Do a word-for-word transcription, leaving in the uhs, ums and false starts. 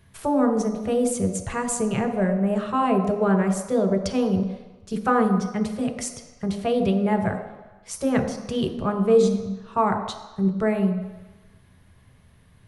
Forms and faces passing ever may hide the one I still retain, defined and fixed and fading never, stamped deep on vision, heart, and brain.